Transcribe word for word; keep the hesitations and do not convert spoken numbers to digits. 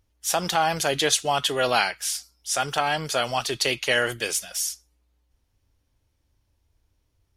Sometimes I just want to relax. Sometimes I want to take care of business.